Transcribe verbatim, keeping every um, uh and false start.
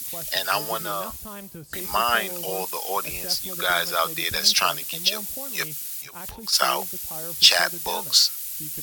And I want to remind all the audience, you guys out there that's trying to get your, your, your books out, chat books,